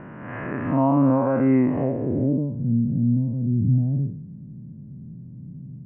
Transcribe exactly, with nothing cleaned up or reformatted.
No, nobody.